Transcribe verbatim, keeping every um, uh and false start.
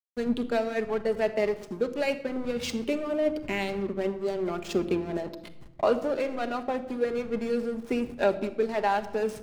going to cover what does that terrace look like when we are shooting on it and when we are not shooting on it. Also, in one of our Q and A videos, you'll see uh, people had asked us